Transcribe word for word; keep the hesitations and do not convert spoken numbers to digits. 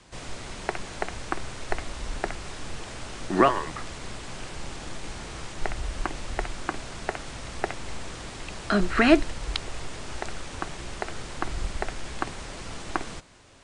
Wrong. A red